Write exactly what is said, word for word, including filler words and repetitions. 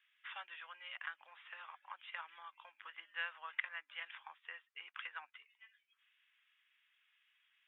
Fin de journée, un concert entièrement composé d'œuvres canadiennes, françaises et présentées.